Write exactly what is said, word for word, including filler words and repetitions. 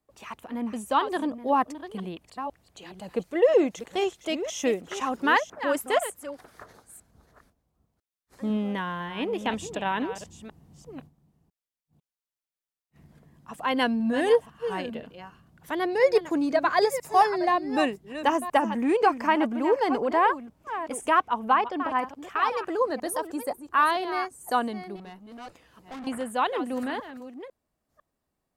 Die hat an einen besonderen Ort gelebt. Die hat da geblüht. Richtig schön. Schaut mal, wo ist es? Nein, nicht am Strand. Auf einer Müllhalde. Auf einer Mülldeponie, da war alles voller Müll. Das, da blühen doch keine Blumen, oder? Es gab auch weit und breit keine Blume, bis auf diese eine Sonnenblume. Und diese Sonnenblume